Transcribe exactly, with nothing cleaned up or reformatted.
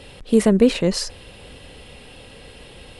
He's ambitious.